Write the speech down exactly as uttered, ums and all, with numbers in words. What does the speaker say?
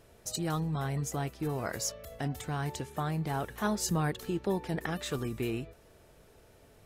young minds like yours, and try to find out how smart people can actually be.